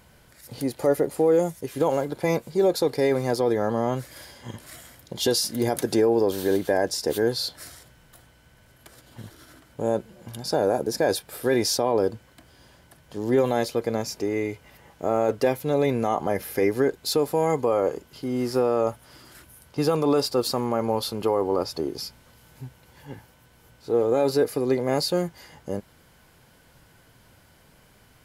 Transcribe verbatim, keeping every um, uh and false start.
he's perfect for you. If you don't like the paint, he looks okay when he has all the armor on. It's just, you have to deal with those really bad stickers. But, aside of that, this guy's pretty solid. Real nice looking S D. Uh, definitely not my favorite so far, but he's, uh, he's on the list of some of my most enjoyable S Ds. So that was it for the Elite Master. And